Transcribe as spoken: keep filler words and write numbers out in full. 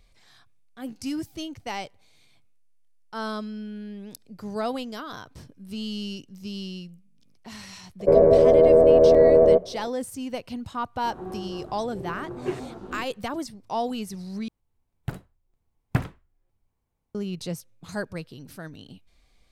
I do think that um, growing up, the the uh, the competitive nature, the jealousy that can pop up, the all of that, I that was always really just heartbreaking for me.